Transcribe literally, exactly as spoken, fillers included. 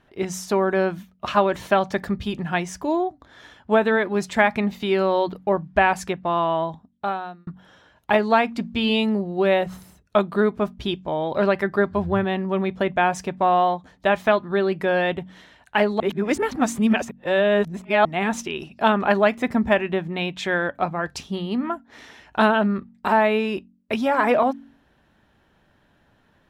is sort of how it felt to compete in high school, whether it was track and field or basketball. Um, I liked being with a group of people, or like a group of women when we played basketball. That felt really good. I like it was uh, nasty. Um, I like the competitive nature of our team. Um, I yeah, I also